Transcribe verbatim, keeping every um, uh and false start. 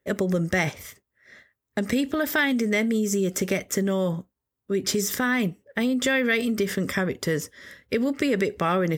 than Beth. And people are finding them easier to get to know, which is fine. I enjoy writing different characters. It would be a bit boring